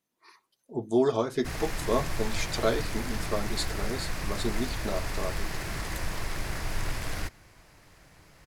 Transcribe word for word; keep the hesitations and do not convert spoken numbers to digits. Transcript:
Obwohl häufig Opfer von Streichen im Freundeskreis, war sie nicht nachtragend.